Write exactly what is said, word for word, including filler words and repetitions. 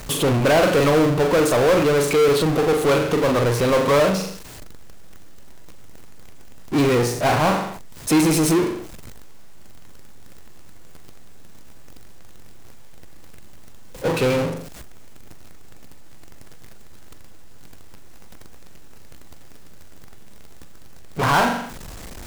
acostumbrarte, ¿no? Un poco al sabor, ya ves que es un poco fuerte cuando recién lo pruebas. Y ves, ajá, sí, sí, sí, sí. Ok, ajá,